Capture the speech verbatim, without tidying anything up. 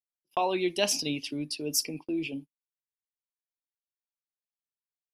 Follow your destiny through to its conclusion.